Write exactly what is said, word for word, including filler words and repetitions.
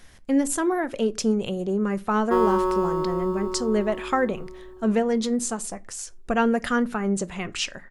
In the summer of eighteen eighty, my father left London and went to live at Harding, a village in Sussex, but on the confines of Hampshire.